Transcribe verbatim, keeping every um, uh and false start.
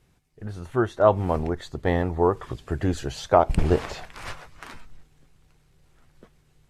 It is the first album on which the band worked with producer Scott Litt.